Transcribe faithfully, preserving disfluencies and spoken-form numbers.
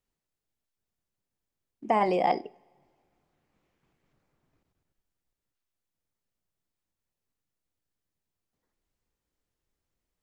Dale, dale.